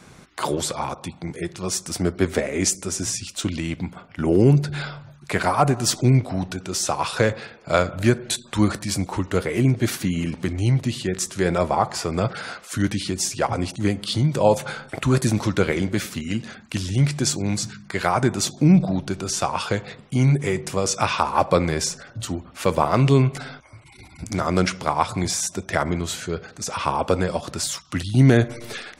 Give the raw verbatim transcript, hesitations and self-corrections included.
Großartigem, etwas, das mir beweist, dass es sich zu leben lohnt. Gerade das Ungute der Sache äh, wird durch diesen kulturellen Befehl, benimm dich jetzt wie ein Erwachsener, führ dich jetzt ja nicht wie ein Kind auf, durch diesen kulturellen Befehl gelingt es uns, gerade das Ungute der Sache in etwas Erhabenes zu verwandeln. In anderen Sprachen ist der Terminus für das Erhabene auch das Sublime.